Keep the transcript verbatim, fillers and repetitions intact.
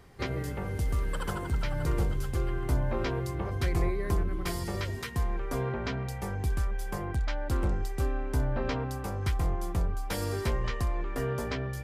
Multi-layer na naman ito.